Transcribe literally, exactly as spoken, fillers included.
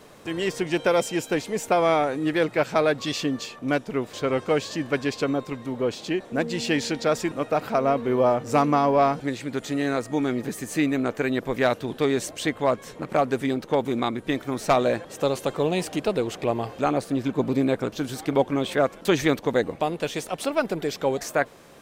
W tym miejscu, gdzie teraz jesteśmy, stała niewielka hala dziesięć metrów szerokości, dwadzieścia metrów długości. Na dzisiejsze czasy no, ta hala była za mała. Mieliśmy do czynienia z boomem inwestycyjnym na terenie powiatu. To jest przykład naprawdę wyjątkowy. Mamy piękną salę. Starosta Kolneński, Tadeusz Klama. Dla nas to nie tylko budynek, ale przede wszystkim okno na świat. Coś wyjątkowego. Pan też jest absolwentem tej szkoły. Tak.